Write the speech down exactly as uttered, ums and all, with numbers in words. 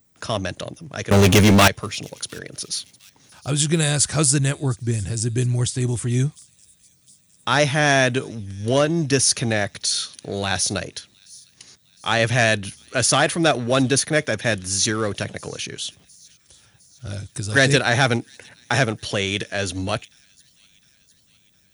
comment on them. I can only give you my personal experiences. I was just going to ask, how's the network been? Has it been more stable for you? I had one disconnect last night. I have had, aside from that one disconnect, I've had zero technical issues. Uh, 'cause I Granted, think... I haven't, I haven't played as much